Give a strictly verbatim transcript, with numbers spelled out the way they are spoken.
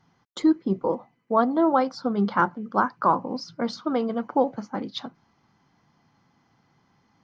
Two people, one in a white swimming cap and black goggles, are swimming in a pool beside each other.